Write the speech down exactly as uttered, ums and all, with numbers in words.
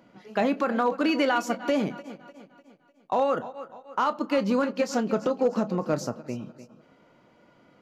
कहीं पर नौकरी दिला सकते हैं और आपके जीवन के संकटों को खत्म कर सकते हैं।